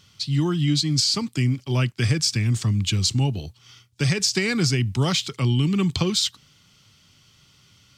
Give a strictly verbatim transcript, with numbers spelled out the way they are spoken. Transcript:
you're using something like the headstand from Just Mobile. The headstand is a brushed aluminum post